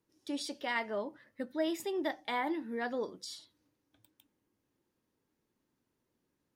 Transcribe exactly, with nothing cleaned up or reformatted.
to Chicago, replacing the Anne Rutledge.